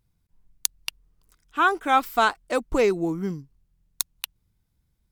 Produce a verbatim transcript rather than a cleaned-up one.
Hankrafa apuei wɔ wim.